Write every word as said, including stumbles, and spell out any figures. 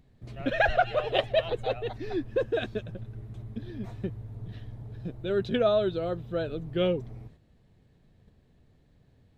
There were two dollars at Harbor Freight. Let's go.